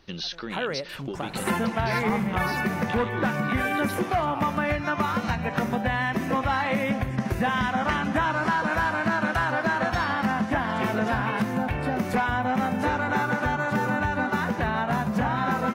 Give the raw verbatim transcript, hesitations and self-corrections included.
screens Harriet will be